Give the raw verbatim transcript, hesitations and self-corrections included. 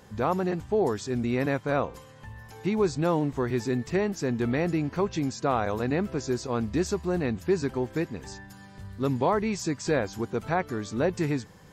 dominant force in the N F L. He was known for his intense and demanding coaching style and emphasis on discipline and physical fitness. Lombardi's success with the Packers led to his